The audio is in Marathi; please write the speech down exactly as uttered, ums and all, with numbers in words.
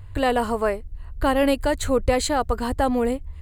आपल्याला हवंय, कारण एका छोट्याशा अपघातामुळे